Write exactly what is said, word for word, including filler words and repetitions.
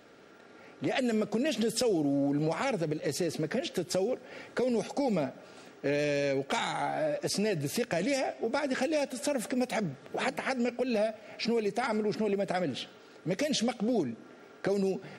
لأن ما كناش نتصور، والمعارضة بالأساس ما كانش تتصور كونه حكومة أه وقع اسناد الثقه لها وبعد يخليها تتصرف كما تحب، وحتى حد ما يقول لها شنو اللي تعمل وشنو اللي ما تعملش. ما كانش مقبول كونه